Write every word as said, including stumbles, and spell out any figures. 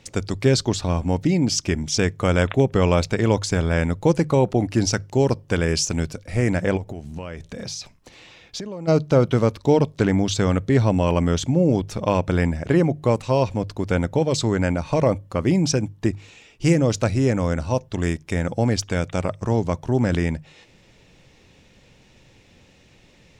Keskushahmo Vinski seikkailee kuopiolaisten ilokselleen kotikaupunkinsa kortteleissa nyt heinä-elokuun vaihteessa. Silloin näyttäytyvät Korttelimuseon pihamaalla myös muut Aapelin riemukkaat hahmot, kuten kovasuinen harankka Vincentti, hienoista hienoin hattuliikkeen omistajatar rouva Krumelin